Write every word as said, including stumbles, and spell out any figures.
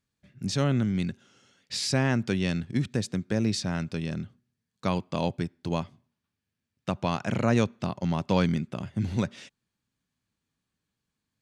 niin se on ennemmin sääntöjen, yhteisten pelisääntöjen kautta opittua tapaa rajoittaa omaa toimintaa. Ja mulle